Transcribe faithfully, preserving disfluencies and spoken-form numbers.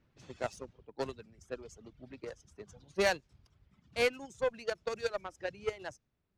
en este caso protocolos del Ministerio de Salud Pública y Asistencia Social. El uso obligatorio de la mascarilla en las